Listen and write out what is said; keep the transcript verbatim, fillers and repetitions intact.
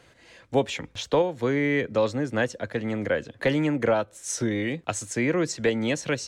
В общем, что вы должны знать о Калининграде? Калининградцы ассоциируют себя не с Россией,